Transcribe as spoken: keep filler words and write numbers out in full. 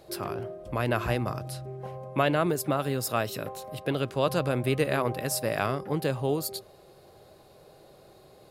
Meine Heimat. Mein Name ist Marius Reichert. Ich bin Reporter beim W D R und S W R und der Host